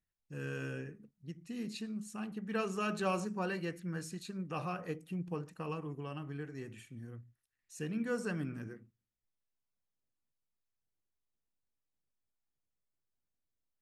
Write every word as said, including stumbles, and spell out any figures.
e, gittiği için sanki biraz daha cazip hale getirmesi için daha etkin politikalar uygulanabilir diye düşünüyorum. Senin gözlemin nedir?